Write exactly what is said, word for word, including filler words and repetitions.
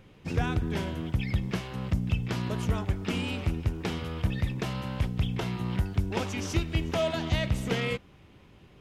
Doctor, what's wrong with me? Won't you shoot me full of x-ray?